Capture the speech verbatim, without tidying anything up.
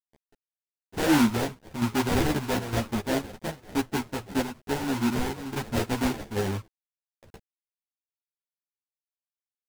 Farida sentiva l'erba nella sua testa sotto il tapperazione di Londra casa del sole.